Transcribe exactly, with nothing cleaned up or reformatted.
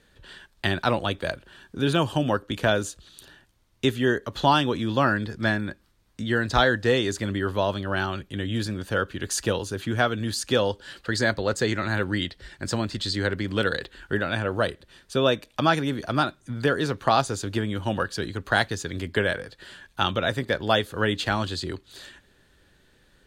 And I don't like that. There's no homework because if you're applying what you learned, then your entire day is going to be revolving around, you know, using the therapeutic skills. If you have a new skill, for example, let's say you don't know how to read and someone teaches you how to be literate, or you don't know how to write. So like, I'm not going to give you, I'm not, there is a process of giving you homework so that you could practice it and get good at it. Um, but I think that life already challenges you.